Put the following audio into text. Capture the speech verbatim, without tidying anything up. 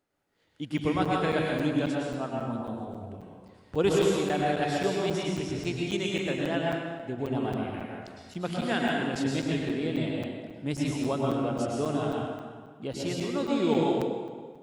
Y que por más que traigas figuritas, vas a armar un buen conjunto. Por eso es que la relación Messi-P S G tiene que terminar de buena manera. ¿Se imaginan en el semestre que viene Messi jugando en Barcelona y haciendo, no digo